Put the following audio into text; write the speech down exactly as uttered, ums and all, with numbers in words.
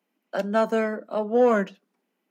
another award.